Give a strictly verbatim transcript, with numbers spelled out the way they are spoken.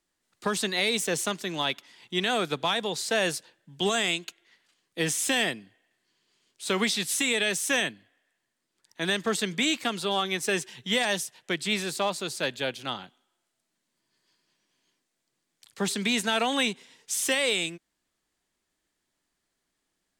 Person A says something like, you know, the Bible says blank is sin, so we should see it as sin. And then person B comes along and says, yes, but Jesus also said, judge not. Person B is not only saying